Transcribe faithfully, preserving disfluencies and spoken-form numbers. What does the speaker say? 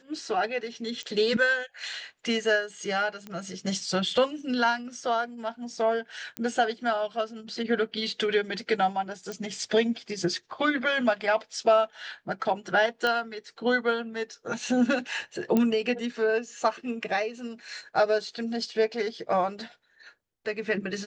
Sorge dich nicht, lebe dieses, ja, dass man sich nicht so stundenlang Sorgen machen soll. Und das habe ich mir auch aus dem Psychologiestudium mitgenommen, dass das nichts bringt, dieses Grübeln. Man glaubt zwar, man kommt weiter mit Grübeln, mit um negative Sachen kreisen, aber es stimmt nicht wirklich. Und da gefällt mir dieses